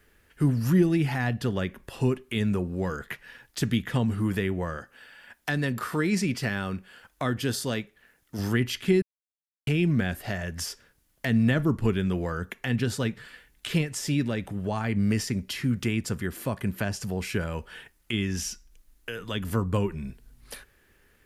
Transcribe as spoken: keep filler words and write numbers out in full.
who really had to like put in the work to become who they were. And then Crazy Town are just like rich kids, became meth heads and never put in the work and just like can't see like why missing two dates of your fucking festival show is uh, like verboten.